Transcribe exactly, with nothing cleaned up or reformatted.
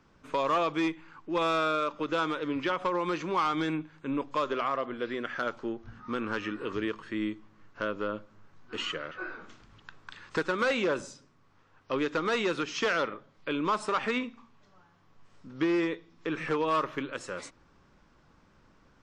فارابي وقدامى ابن جعفر ومجموعة من النقاد العرب الذين حاكوا منهج الإغريق في هذا الشعر. تتميز أو يتميز الشعر المسرحي بالحوار في الأساس.